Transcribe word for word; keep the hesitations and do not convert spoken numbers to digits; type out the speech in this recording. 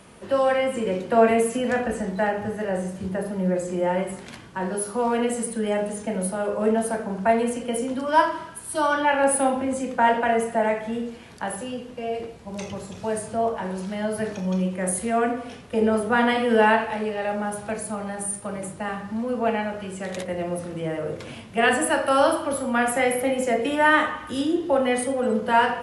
Directores, directores y representantes de las distintas universidades, a los jóvenes estudiantes que nos, hoy nos acompañan y que sin duda son la razón principal para estar aquí, así que como por supuesto a los medios de comunicación que nos van a ayudar a llegar a más personas con esta muy buena noticia que tenemos el día de hoy. Gracias a todos por sumarse a esta iniciativa y poner su voluntad